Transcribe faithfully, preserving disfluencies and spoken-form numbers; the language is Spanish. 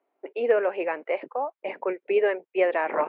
ídolo gigantesco esculpido en piedra roja.